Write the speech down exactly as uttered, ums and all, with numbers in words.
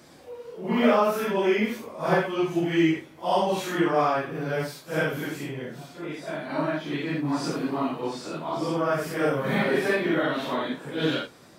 We honestly believe Hyperloop will be almost free to ride in the next ten to fifteen years. That's pretty exciting. I want to actually get myself in one of those. Little nice together. Thank you very much for it. Pleasure.